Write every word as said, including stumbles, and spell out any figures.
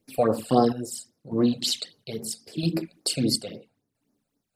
for funds reached its peak Tuesday.